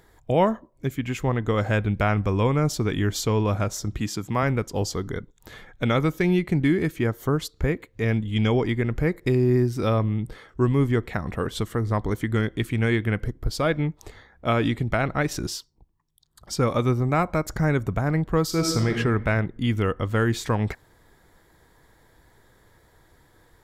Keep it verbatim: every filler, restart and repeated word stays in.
Or if you just want to go ahead and ban Bellona so that your solo has some peace of mind, that's also good. Another thing you can do if you have first pick and you know what you're going to pick is um, remove your counter. So for example, if you're going, if you know you're going to pick Poseidon, uh, you can ban Isis. So other than that, that's kind of the banning process. So make sure to ban either a very strong